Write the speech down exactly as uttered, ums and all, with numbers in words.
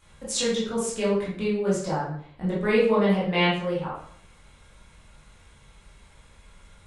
What surgical skill could do was done, and the brave woman had manfully helped.